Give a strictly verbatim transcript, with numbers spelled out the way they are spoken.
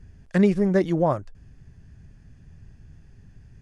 Anything that you want.